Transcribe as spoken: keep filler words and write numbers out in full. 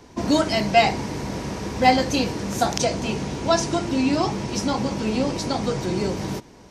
Good and bad, relative, subjective. What's good to you is not good to you, it's not good to you.